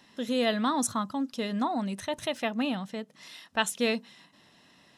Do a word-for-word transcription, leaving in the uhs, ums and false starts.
Réellement, on se rend compte que non, on est très, très fermé, en fait. Parce que